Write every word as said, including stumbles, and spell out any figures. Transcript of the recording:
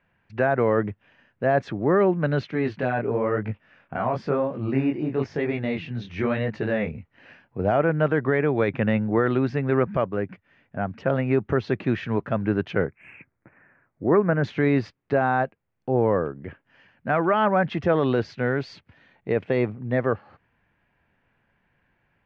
dot org. That's world ministries dot org. I also lead Eagle Saving Nations. Join it today. Without another great awakening, we're losing the republic, and I'm telling you, persecution will come to the church. world ministries dot org. Now, Ron, why don't you tell the listeners, if they've never